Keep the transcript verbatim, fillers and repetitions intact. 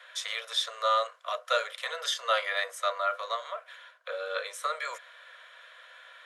şehir dışından, hatta ülkenin dışından gelen insanlar falan var. Ee, insanın bir